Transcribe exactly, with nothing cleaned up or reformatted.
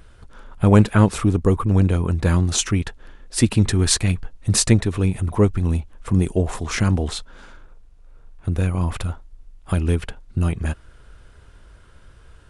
I went out through the broken window and down the street, seeking to escape, instinctively and gropingly, from the awful shambles. And thereafter I lived nightmare.